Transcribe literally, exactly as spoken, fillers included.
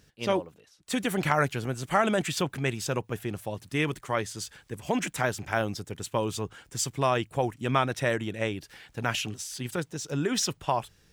in so, all of this. Two different characters. I mean, there's a parliamentary subcommittee set up by Fianna Fáil to deal with the crisis. They have one hundred thousand pounds at their disposal to supply, quote, humanitarian aid to nationalists. So you've got this elusive pot